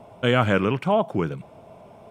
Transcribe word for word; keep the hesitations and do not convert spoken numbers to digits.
Hey, I had a little talk with him.